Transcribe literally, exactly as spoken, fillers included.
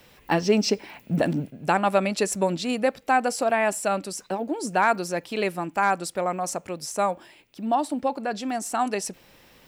A gente dá novamente esse bom dia. Deputada Soraya Santos, alguns dados aqui levantados pela nossa produção que mostram um pouco da dimensão desse